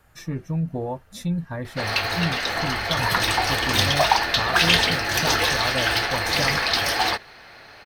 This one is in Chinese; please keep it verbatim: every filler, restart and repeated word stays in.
是中国青海省冀市藏族自治州达州县下辖的一个乡。